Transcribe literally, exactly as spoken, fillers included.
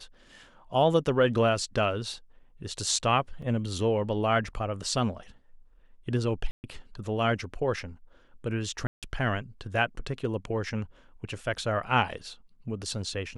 All that the red glass does is to stop and absorb a large part of the sunlight. It is opaque to the larger portion, but it is transparent to that particular portion which affects our eyes with the sensation